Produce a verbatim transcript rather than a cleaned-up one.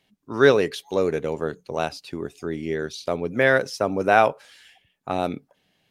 really exploded over the last two or three years, some with merit, some without. Um,